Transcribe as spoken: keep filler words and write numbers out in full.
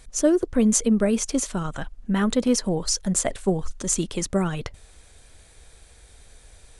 So the prince embraced his father, mounted his horse, and set forth to seek his bride.